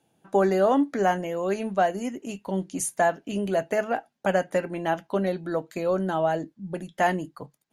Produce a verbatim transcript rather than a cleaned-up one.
Napoleón planeó invadir y conquistar Inglaterra para terminar con el bloqueo naval británico.